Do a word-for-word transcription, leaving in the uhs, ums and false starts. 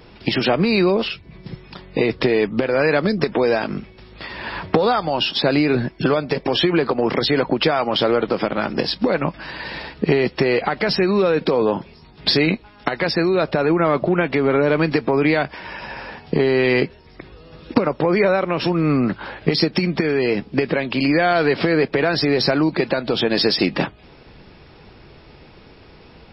y sus amigos este, verdaderamente puedan podamos salir lo antes posible, como recién lo escuchábamos Alberto Fernández. Bueno, este, acá se duda de todo, ¿sí? Acá se duda hasta de una vacuna que verdaderamente podría eh, bueno, podría darnos un ese tinte de, de tranquilidad, de fe, de esperanza y de salud que tanto se necesita.